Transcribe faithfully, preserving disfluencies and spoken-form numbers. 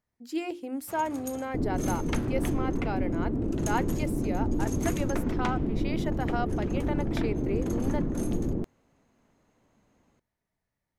राज्ये हिंसा न्यूना जाता इत्यस्मात् कारणात् राज्यस्य अर्थव्यवस्था विशेषतः पर्यटनक्षेत्रे उन्नतिः।